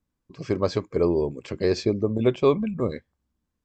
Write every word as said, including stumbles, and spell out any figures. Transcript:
tu afirmación, pero dudo mucho que haya sido el dos mil ocho o dos mil nueve.